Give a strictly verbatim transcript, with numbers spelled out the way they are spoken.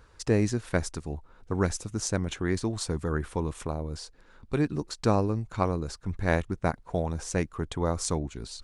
Days of festival, the rest of the cemetery is also very full of flowers, but it looks dull and colourless compared with that corner sacred to our soldiers.